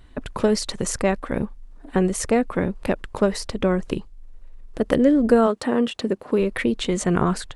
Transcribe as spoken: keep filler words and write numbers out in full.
kept close to the Scarecrow, and the Scarecrow kept close to Dorothy. But the little girl turned to the queer creatures and asked,